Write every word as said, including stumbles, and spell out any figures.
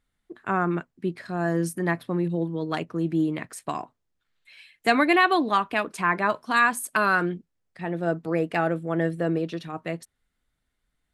um, because the next one we hold will likely be next fall. Then we're going to have a lockout tagout class, um, kind of a breakout of one of the major topics.